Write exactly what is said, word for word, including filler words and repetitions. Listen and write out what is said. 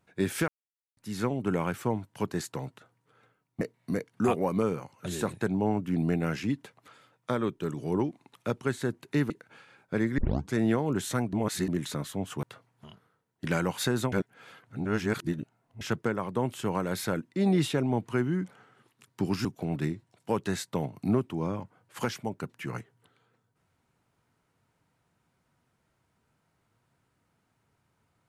et fervent partisan de la réforme protestante. Mais, mais le ah. roi meurt, allez, certainement allez. d'une méningite, à l'hôtel Grolot, après s'être éveillé à l'église enseignant le cinq mois mille cinq cent soixante. Il a alors seize ans. Une chapelle ardente sera la salle initialement prévue pour Jules Condé, protestant notoire, fraîchement capturé.